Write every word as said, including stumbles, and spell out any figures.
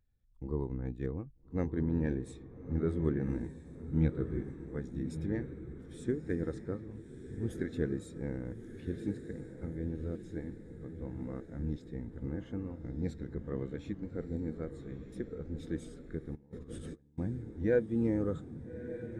уголовное дело. К нам применялись недозволенные методы воздействия. Все это я рассказывал. Мы встречались в Хельсинкской организации, потом Amnesty International, несколько правозащитных организаций. Все отнеслись к этому. Я обвиняю